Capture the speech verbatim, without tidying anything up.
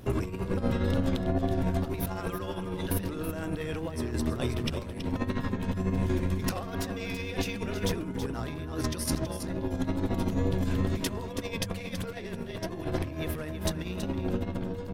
We, we father owned a fiddle and it was his pride and joy. He taught me a tune or two when I was just a boy. He told me to keep playing, it would be a friend to me.